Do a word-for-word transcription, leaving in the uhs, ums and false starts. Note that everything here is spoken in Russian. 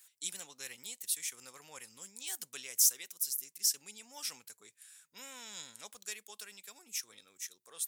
Именно благодаря ней ты все еще в Неверморе. Но нет, блядь, советоваться с директрисой мы не можем. И такой, м-м, опыт Гарри Поттера никому ничего не научил. Просто